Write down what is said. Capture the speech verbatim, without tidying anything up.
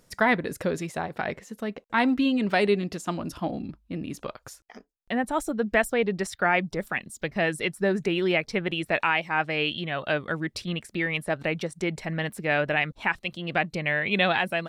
describe it as cozy sci-fi because it's like I'm being invited into someone's home in these books. And that's also the best way to describe difference because it's those daily activities that I have a, you know, a, a routine experience of that I just did ten minutes ago that I'm half thinking about dinner, you know, as I'm